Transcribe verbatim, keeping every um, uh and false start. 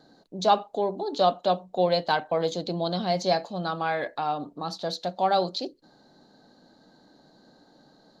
Job করব। জব-টব করে তারপরে যদি মনে হয় যে এখন আমার আ মাস্টার্সটা করা উচিত